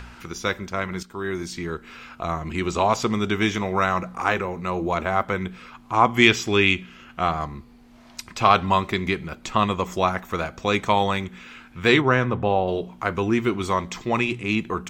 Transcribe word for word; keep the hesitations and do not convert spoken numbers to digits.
for the second time in his career this year. Um, he was awesome in the divisional round. I don't know what happened. Obviously, um, Todd Monken getting a ton of the flack for that play calling. They ran the ball, I believe it was on twenty-eight or